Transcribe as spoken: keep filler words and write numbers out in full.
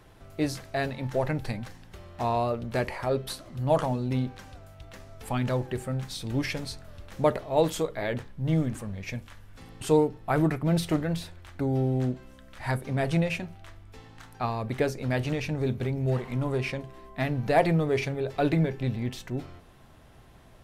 is an important thing uh, that helps not only find out different solutions but also add new information. So I would recommend students to have imagination, uh, because imagination will bring more innovation, and that innovation will ultimately leads to